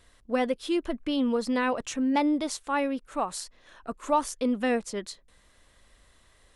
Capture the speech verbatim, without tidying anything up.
Where the cube had been was now a tremendous fiery cross, a cross inverted.